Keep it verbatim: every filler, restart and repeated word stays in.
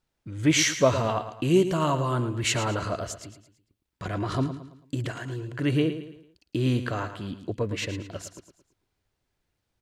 विश्वः एतावान् विशालः अस्ति, परमहं इदानीं गृहे एकाकी उपविशन् अस्मि।